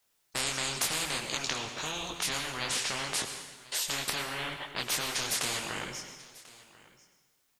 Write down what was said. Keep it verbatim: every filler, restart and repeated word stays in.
They maintain an indoor pool, gym, restaurant, snooker room, and children's game room.